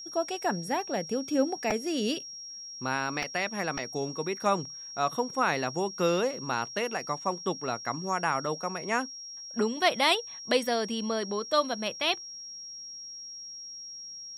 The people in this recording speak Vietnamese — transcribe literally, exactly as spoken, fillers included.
Có cái cảm giác là thiếu thiếu một cái gì ý. Mà mẹ Tép hay là mẹ Cốm có biết không, à, không phải là vô cớ ấy, mà Tết lại có phong tục là cắm hoa đào đâu các mẹ nhá. Đúng vậy đấy, bây giờ thì mời bố Tôm và mẹ Tép